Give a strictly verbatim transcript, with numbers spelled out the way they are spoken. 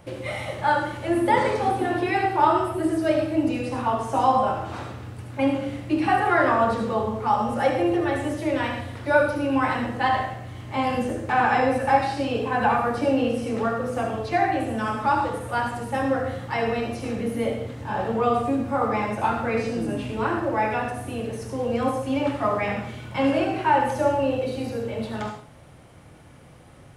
um, instead, they told us, you know, here are the problems, this is what you can do to help solve them. And because of our knowledge of global problems, I think that my sister and I grew up to be more empathetic. And uh, I was actually had the opportunity to work with several charities and nonprofits. Last December, I went to visit uh, the World Food Program's operations in Sri Lanka, where I got to see the school meals feeding program. And they've had so many issues with internal